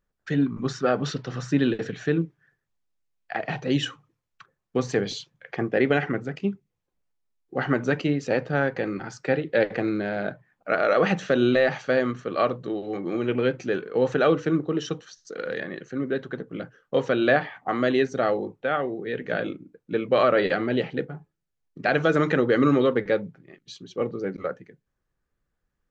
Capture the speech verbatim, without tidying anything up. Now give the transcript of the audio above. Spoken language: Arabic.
فيلم، بص بقى، بص التفاصيل اللي في الفيلم هتعيشه. بص يا باشا، كان تقريبا احمد زكي، واحمد زكي ساعتها كان عسكري، آه، كان آه، ر- واحد فلاح فاهم في الارض، ومن الغيط لل... هو في الاول فيلم كل الشوط في... الس- يعني الفيلم بدايته كده كلها هو فلاح عمال يزرع وبتاع، ويرجع ال- للبقره عمال يحلبها. انت عارف بقى زمان كانوا بيعملوا الموضوع بجد، يعني مش مش برضه زي دلوقتي كده.